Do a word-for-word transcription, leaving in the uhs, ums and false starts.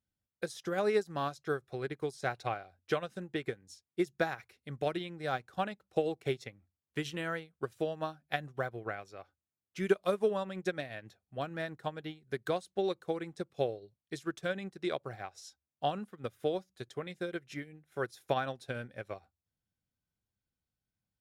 Australia's master of political satire, Jonathan Biggins, is back embodying the iconic Paul Keating, visionary, reformer and rabble-rouser. Due to overwhelming demand, one-man comedy The Gospel According to Paul is returning to the Opera House, on from the fourth to twenty-third of June for its final term ever.